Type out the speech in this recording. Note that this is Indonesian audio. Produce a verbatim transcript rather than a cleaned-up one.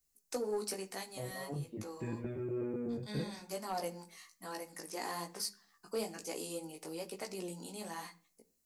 tuh ceritanya Oh gitu. gitu. Mm-mm, Terus? dia nawarin nawarin kerjaan, terus aku yang ngerjain gitu ya. Kita di link inilah.